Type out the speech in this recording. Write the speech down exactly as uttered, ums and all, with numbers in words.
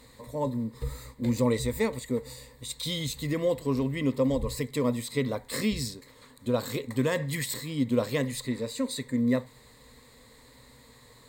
prendre ou, ou ils ont laissé faire, parce que ce qui, ce qui démontre aujourd'hui, notamment dans le secteur industriel, la crise de, la, de l'industrie et de la réindustrialisation, c'est qu'il n'y a